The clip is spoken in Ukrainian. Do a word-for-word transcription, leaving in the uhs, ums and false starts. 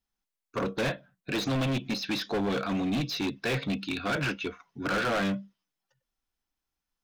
Проте, різноманітність військової амуніції, техніки і гаджетів вражає.